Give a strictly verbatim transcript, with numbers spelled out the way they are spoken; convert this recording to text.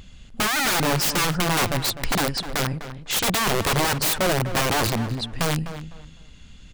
When Lady saw her lover's piteous plight, she died at once swayed by reason's pain.